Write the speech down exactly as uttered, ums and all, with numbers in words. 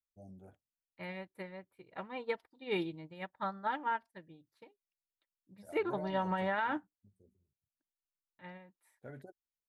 Ben de. Evet, evet ama yapılıyor yine de. Yapanlar var tabii ki. Ya Güzel oluyor ama merak ettim. ya. Evet. Tabii tabii.